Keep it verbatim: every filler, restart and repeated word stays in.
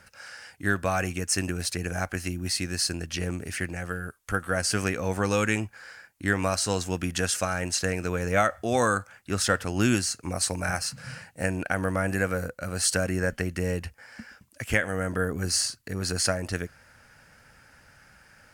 your body gets into a state of apathy. We see this in the gym. If you're never progressively overloading, your muscles will be just fine staying the way they are, or you'll start to lose muscle mass. And I'm reminded of a of a study that they did. I can't remember. It was it was a scientific